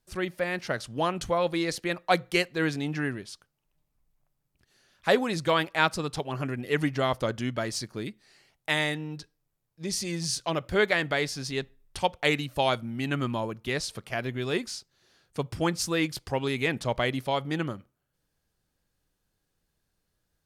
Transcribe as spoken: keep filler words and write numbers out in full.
three Fantrax, one twelve E S P N. I get there is an injury risk. Hayward is going outside the top one hundred in every draft I do, basically. And this is, on a per-game basis, here, top eighty-five minimum, I would guess, for category leagues. For points leagues, probably, again, top eighty-five minimum.